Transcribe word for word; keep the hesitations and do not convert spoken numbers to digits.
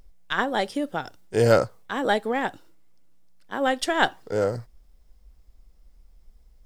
I like hip hop. Yeah. I like rap. I like trap. Yeah.